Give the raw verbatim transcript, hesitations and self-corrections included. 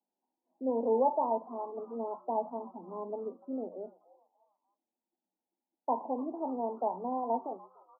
หนูรู้ว่าปลายทางมันงานปลายทางของงานมันอยู่ที่หนูแต่คนที่ทำงานก่อนหน้าแล้วส่ง